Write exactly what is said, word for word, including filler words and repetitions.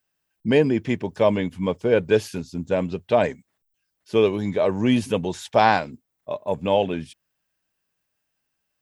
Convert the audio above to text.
mainly people coming from a fair distance in terms of time, so that we can get a reasonable span of knowledge.